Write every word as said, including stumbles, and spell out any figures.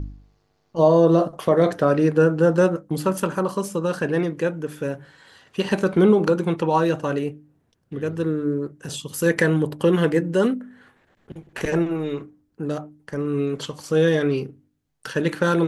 اه لا، اتفرجت عليه. ده ده ده مسلسل حالة خاصة، ده خلاني بجد في في حتت منه بجد كنت بعيط عليه. بجد مم. ال- الشخصية كان متقنها جدا. كان لا كان شخصية يعني تخليك فعلا